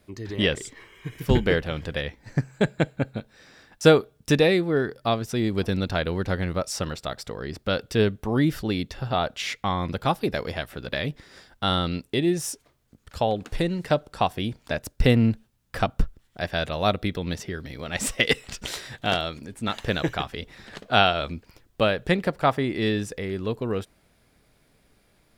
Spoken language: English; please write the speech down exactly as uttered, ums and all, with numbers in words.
today. Yes, full baritone today. So today we're obviously within the title, we're talking about summer stock stories, but to briefly touch on the coffee that we have for the day, um, it is called Pin Cup Coffee. That's Pin Cup. I've had a lot of people mishear me when I say it. Um, it's not Pin Up Coffee. Um, but Pin Cup Coffee is a local roast